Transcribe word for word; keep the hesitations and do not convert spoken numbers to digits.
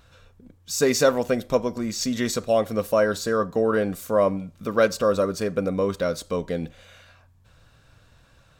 say several things publicly. C J Sapong from the Fire, Sarah Gordon from the Red Stars, I would say, have been the most outspoken.